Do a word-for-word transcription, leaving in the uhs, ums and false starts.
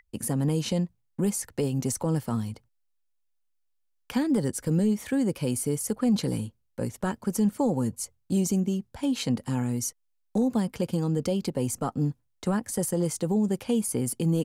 examination, risk being disqualified. Candidates can move through the cases sequentially, both backwards and forwards, using the patient arrows, or by clicking on the database button to access a list of all the cases in the